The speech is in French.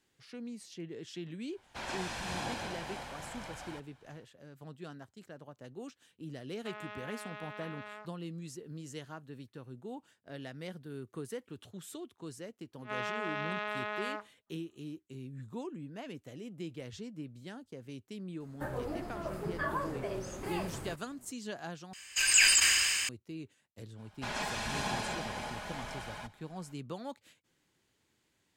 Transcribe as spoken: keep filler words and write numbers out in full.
chemise chez, chez lui, et dès qu'il avait trois sous parce qu'il avait vendu un article à droite à gauche, il allait récupérer son pantalon. Dans Les Mus- Misérables de Victor Hugo, euh, la mère de Cosette, le trousseau de Cosette est engagé au mont-de-piété et, et, et Hugo lui-même est allé dégager des biens qui avaient été mis au mont-de-piété par Geneviève Drouet. Il y a eu jusqu'à vingt-six agents. Été, elles ont été fermées, bien sûr, avec le temps à cause de la concurrence des banques.